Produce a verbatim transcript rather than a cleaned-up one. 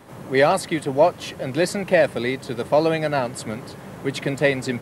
We ask you to watch and listen carefully to the following announcement, which contains important